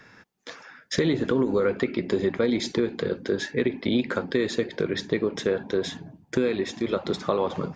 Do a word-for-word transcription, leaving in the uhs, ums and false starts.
Sellised olukorrad tekitasid välistöötajates, eriti I K T-sektoris tegutsejates, tõelist üllatust halvas mõttes.